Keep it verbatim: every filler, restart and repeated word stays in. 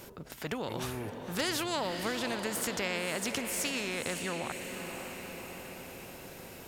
visual, visual version of this today. As you can see, if you're watching.